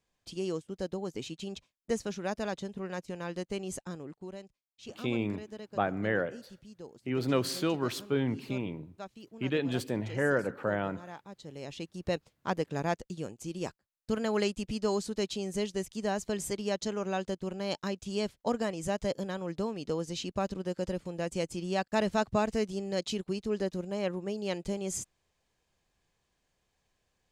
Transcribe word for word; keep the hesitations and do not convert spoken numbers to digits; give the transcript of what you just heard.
o sută douăzeci și cinci, desfășurată la Centrul Național de Tenis anul curent, king by merit. He was no silver spoon king. He didn't just inherit a crown. A declarat Ion Țiriac. Turneul A T P două sute cincizeci deschide astfel seria celorlalte turnee I T F organizate în anul două mii douăzeci și patru de către Fundația Țiriac, care fac parte din circuitul de turnee Romanian Tennis